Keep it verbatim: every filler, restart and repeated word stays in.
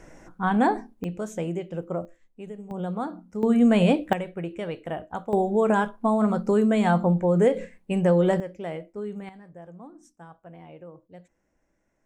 ஆனால் இப்போ செய்துட்ருக்குறோம். இதன் மூலமாக தூய்மையை கடைப்பிடிக்க வைக்கிறார். அப்போ ஒவ்வொரு ஆத்மாவும் நம்ம தூய்மை ஆகும்போது இந்த உலகத்தில் தூய்மையான தர்மம் ஸ்தாபனை ஆகிடும்.